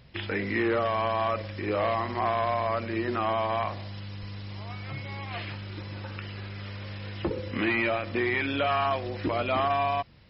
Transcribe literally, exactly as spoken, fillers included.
سيئات أعمالنا من يهده الله فلا